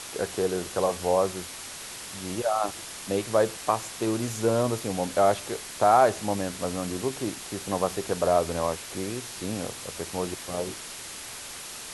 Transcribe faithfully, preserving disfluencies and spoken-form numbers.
aqueles, aquelas vozes de I A, meio que vai pasteurizando, assim, o momento. Eu acho que tá esse momento, mas não digo que, que isso não vai ser quebrado, né? Eu acho que sim, a a tecnologia vai.